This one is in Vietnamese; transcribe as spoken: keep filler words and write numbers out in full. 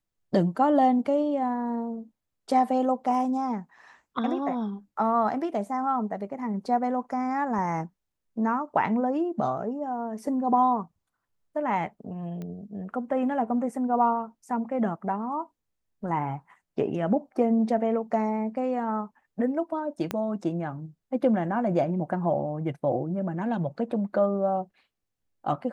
Đừng có lên cái uh, Traveloka nha. Em biết tại À, ờ em biết tại sao không? Tại vì cái thằng Traveloka á là nó quản lý bởi ờ, Singapore, tức là ừm, công ty nó là công ty Singapore. Xong cái đợt đó là chị ờ, book trên Traveloka, cái ờ, đến lúc đó chị vô chị nhận, nói chung là nó là dạng như một căn hộ dịch vụ, nhưng mà nó là một cái chung cư ờ, ở cái